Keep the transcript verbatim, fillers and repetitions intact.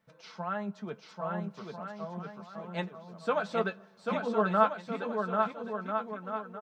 trying to atone for something, and so much so that so people who are not people who are not who are not